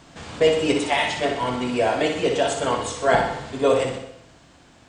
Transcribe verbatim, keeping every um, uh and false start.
make the attachment on the, uh, make the adjustment on the strap. We go ahead and